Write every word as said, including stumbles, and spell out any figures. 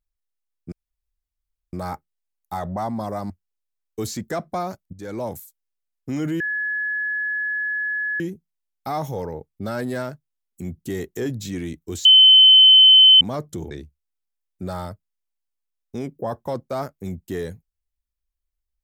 na agba mara mma. Osikapa jollof, nri ahụrụ n'anya nke ejiri tomato na ngwakọta nke